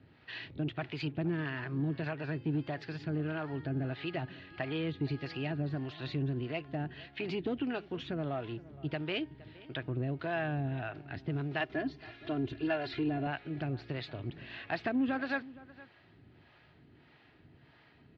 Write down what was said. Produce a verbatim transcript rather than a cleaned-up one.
doncs participen a moltes altres activitats que se celebren al voltant de la fira, tallers, visites guiades, demostracions en directe, fins i tot una cursa de l'oli. I també, recordeu que estem amb dates, doncs la desfilada dels Tres Tombs. Està amb nosaltres...